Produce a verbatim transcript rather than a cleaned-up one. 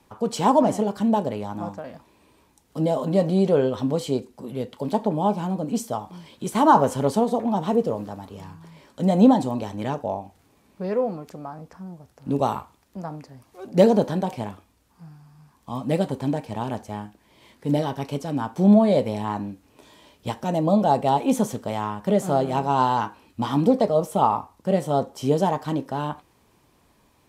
자꾸 지하고만 있으려고 한다 그래 야는. 맞아요. 언니, 언니 니를 한 번씩 꼼짝도 못하게 하는 건 있어. 음. 이 삼합은 서로서로 조금만 합이 들어온단 말이야. 음. 언니가 니만 좋은 게 아니라고. 외로움을 좀 많이 타는 것 같아. 누가? 남자애. 내가 더 탄다 해라. 음. 어, 내가 더 탄다 해라 알았지? 그 내가 아까 했잖아. 부모에 대한 약간의 뭔가가 있었을 거야. 그래서 음. 야가 마음 둘 데가 없어. 그래서 지 여자라 하니까